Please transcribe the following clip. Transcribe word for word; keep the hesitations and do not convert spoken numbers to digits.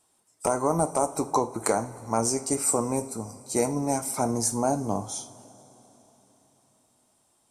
Τα γόνατα του κόπηκαν μαζί και η φωνή του κι έμεινε αφανισμένος.